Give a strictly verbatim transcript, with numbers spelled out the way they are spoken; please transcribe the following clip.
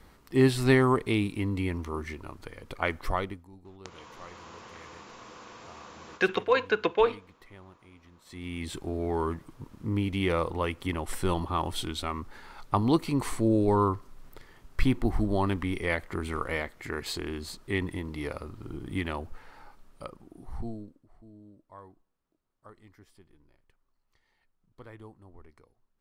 Is there a Indian version of that? I've tried to Google it. I've tried to look at it. Um, ты тупой, ты tupой. Talent agencies or media like, you know, film houses. I'm, I'm looking for people who want to be actors or actresses in India, you know, uh, who who are are interested in that. But I don't know where to go.